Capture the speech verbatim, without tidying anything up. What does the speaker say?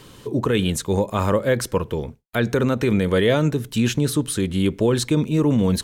українського агроекспорту. Альтернативний варіант – втішні субсидії польським і румунським